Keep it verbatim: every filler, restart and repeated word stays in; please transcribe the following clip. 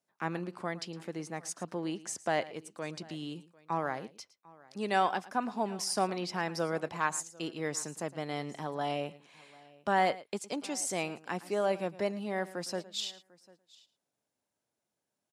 I'm going to be quarantined for these next couple weeks, but it's going to be all right. You know, I've come home so many times over the past eight years since I've been in L A, but it's interesting. I feel like I've been here for such